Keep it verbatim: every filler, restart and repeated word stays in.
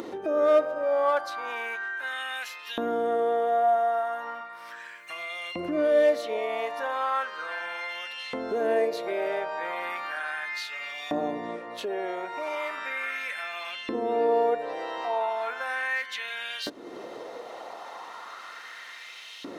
of what he has done. Oh, praise ye the Lord, thanksgiving and song to him be outpoured all ages.